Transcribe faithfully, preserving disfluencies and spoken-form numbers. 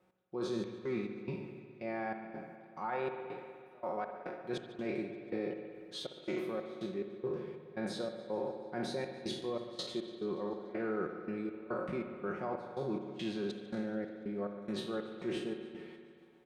was intriguing, and I felt like this would make a good subject for us to do. And so I'm sending these books to a writer in New York, Peter Heltzel, who teaches at a seminary in New York, and is very interested